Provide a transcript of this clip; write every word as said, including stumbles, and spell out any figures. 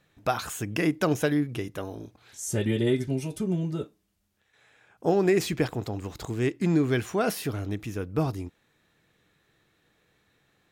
Parce Gaëtan, salut Gaëtan. Salut Alex, bonjour tout le monde. On est super content de vous retrouver une nouvelle fois sur un épisode boarding.